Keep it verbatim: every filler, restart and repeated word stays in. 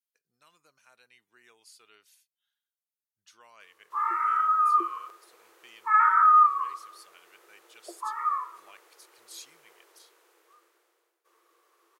none of them had any real sort of drive, it would appear, to sort of be involved in the creative side of it. They just liked consuming it.